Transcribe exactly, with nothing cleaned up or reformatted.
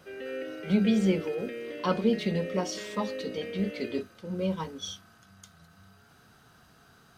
Dubizewo abrite une place forte des ducs de Poméranie.